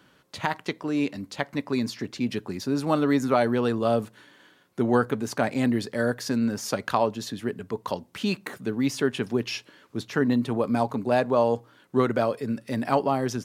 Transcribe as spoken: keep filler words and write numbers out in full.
tactically and technically and strategically. So this is one of the reasons why I really love the work of this guy, Anders Ericsson, this psychologist who's written a book called Peak, the research of which was turned into what Malcolm Gladwell wrote about in, in Outliers, is